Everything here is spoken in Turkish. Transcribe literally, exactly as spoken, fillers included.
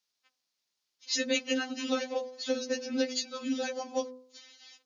İşte beklenen ucuz iPhone, sözde tırnak içinde ucuz iPhone.